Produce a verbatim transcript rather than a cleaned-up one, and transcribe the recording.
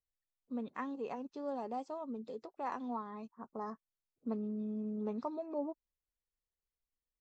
Mình ăn thì ăn trưa là đa số là mình tự túc ra ăn ngoài, hoặc là mình mình có muốn mua